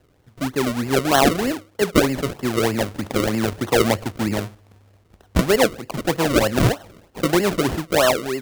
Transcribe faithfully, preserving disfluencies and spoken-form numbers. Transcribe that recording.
titoli di giornali e poi inizio a scrivere un articolo, un articolo mattutino. Ovvero che potremmo, sebbene sollecitare